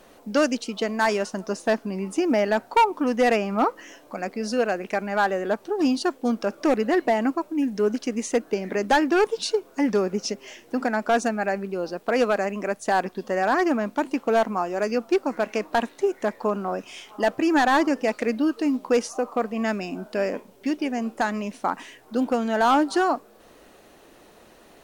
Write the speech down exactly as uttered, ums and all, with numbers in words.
dodici gennaio a Santo Stefano di Zimella concluderemo con la chiusura del Carnevale della provincia appunto a Torri del Beneco con il dodici di settembre, dal dodici al dodici, dunque una cosa meravigliosa. Però io vorrei ringraziare tutte le radio, ma in particolar modo Radio Pico, perché è partita con noi, la prima radio che ha creduto in questo coordinamento più di vent'anni fa, dunque un elogio